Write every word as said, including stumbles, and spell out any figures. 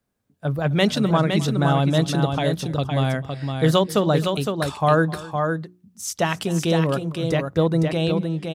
I've, I've mentioned I've, the monarchies of Mao. I mentioned the Pirates of Pugmire. There's also like there's also like card card stacking game or game deck building game.